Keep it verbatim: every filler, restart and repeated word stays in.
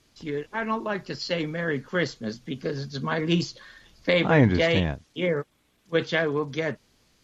to you. I don't like to say Merry Christmas because it's my least favorite day of the year, which I will get